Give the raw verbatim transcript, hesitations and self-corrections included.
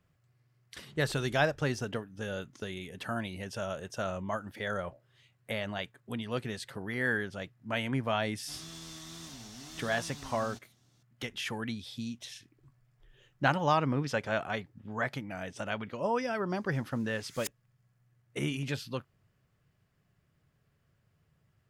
Yeah, so the guy that plays the the the attorney, it's uh it's uh Martin Farrow, and like when you look at his career, it's like Miami Vice, Jurassic Park, Get Shorty, Heat. Not a lot of movies like I, I recognize that I would go, oh yeah, I remember him from this, but he, he just looked